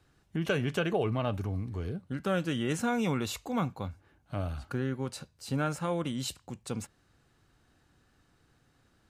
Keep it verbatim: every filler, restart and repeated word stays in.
일단 일자리가 얼마나 들어온 거예요? 일단 이제 예상이 원래 십구만 건. 아. 그리고 자, 지난 사월이 이십구 점 사.